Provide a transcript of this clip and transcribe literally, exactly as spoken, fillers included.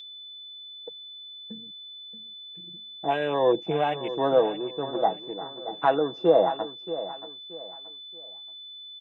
哎呦，听完你说的，我就更不敢去了，我怕露怯呀。